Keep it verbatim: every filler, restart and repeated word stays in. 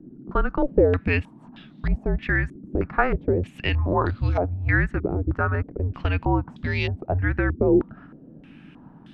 clinical therapists, researchers, psychiatrists, and more who have years of academic and clinical experience under their belt.